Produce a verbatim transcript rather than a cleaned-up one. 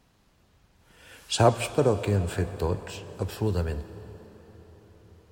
Saps però què han fet tots? Absolutament.